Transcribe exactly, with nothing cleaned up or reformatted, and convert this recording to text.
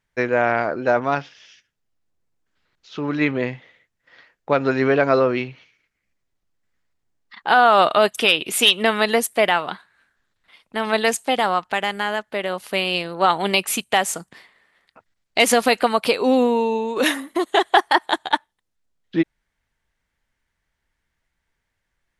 de la, la más sublime cuando liberan a Dobby. Oh, ok, sí, no me lo esperaba. No me lo esperaba para nada, pero fue, wow, un exitazo. Eso fue como que, uh. Sí,